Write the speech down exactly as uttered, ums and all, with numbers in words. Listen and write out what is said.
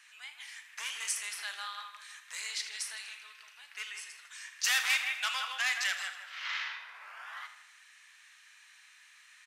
मैं दिल से सलाम देश के शहीदों तुम्हें दिल से सलाम। जय भीम, नमो बुद्धाय, जय भारत।